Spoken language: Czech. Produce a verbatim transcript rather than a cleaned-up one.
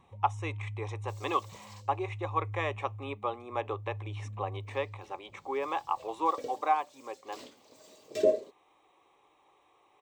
Asi čtyřicet minut. Pak ještě horké čatný plníme do teplých skleniček, zavíčkujeme a pozor, obrátíme dnem.